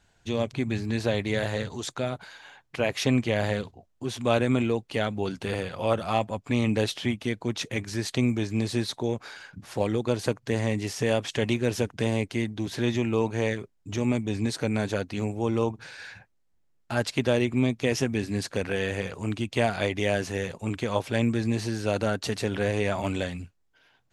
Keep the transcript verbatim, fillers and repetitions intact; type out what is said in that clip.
जो आपकी business idea है उसका ट्रैक्शन क्या है, उस बारे में लोग क्या बोलते हैं, और आप अपनी इंडस्ट्री के कुछ एग्जिस्टिंग बिजनेसेस को फॉलो कर सकते हैं, जिससे आप स्टडी कर सकते हैं कि दूसरे जो लोग हैं, जो मैं बिजनेस करना चाहती हूँ, वो लोग आज की तारीख में कैसे बिजनेस कर रहे हैं, उनकी क्या आइडियाज़ है, उनके ऑफलाइन बिजनेसेस ज़्यादा अच्छे चल रहे हैं या ऑनलाइन।